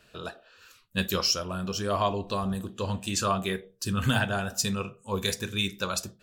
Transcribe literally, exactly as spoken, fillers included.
Että jos sellainen tosiaan halutaan niin kuin tuohon kisaankin, että siinä nähdään, että siinä on oikeasti riittävästi